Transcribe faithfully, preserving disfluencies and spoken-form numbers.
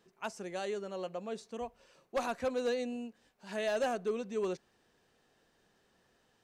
casriga iyadana la dhamaystiro waxa kamid ah in hay'adaha dawladda wada